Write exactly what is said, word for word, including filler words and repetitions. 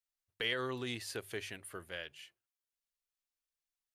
barely sufficient for veg.